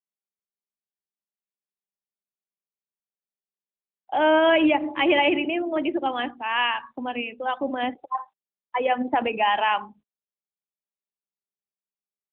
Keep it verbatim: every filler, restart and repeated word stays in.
Eee, iya, akhir-akhir ini emang lagi suka masak. Kemarin itu aku masak ayam cabe garam.